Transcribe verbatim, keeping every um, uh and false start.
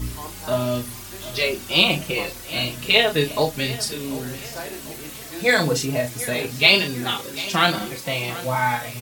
of Jake and Kev, and Kev is open to hearing what she has to say, gaining the knowledge, trying to understand why